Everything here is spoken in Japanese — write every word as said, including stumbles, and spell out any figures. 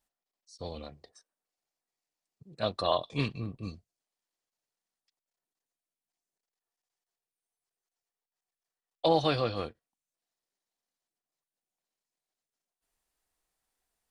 そうなんです。なんか、うんうんうん。ああ、はいはいはい。